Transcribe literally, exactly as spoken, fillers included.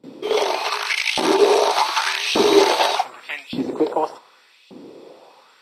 She's a quick horse.